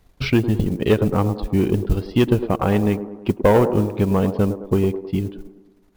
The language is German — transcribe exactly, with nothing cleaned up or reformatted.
Ausschließlich im Ehrenamt für interessierte Vereine gebaut und gemeinsam projektiert.